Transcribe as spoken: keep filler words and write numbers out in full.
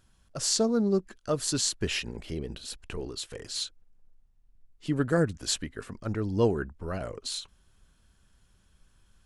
A sullen look of suspicion came into Spatola's face. He regarded the speaker from under lowered brows.